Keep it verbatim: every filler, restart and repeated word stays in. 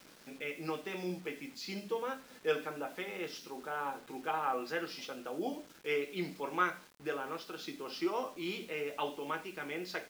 eh, notem un petit símptoma, el que hem de fer és trucar, trucar al zero seixanta u, eh, informar de la nostra situació i eh, automàticament s'activa